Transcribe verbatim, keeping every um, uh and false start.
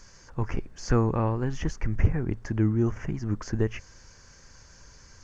Okay, so uh, let's just compare it to the real Facebook so that you